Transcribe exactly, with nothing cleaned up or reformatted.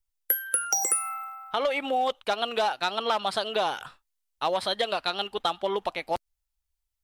Halo Imut, kangen nggak? Kangen lah, masa enggak? Awas aja nggak kangen ku tampol lu pakai kotak.